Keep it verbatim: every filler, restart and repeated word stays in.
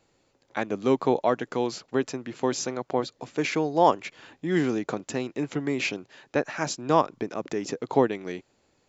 And the local articles written before Singapore's official launch usually contain information that has not been updated accordingly.